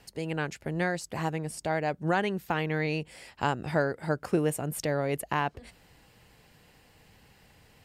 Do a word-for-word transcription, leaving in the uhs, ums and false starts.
being an entrepreneur, having a startup, running Finery, um, her, her Clueless on Steroids app.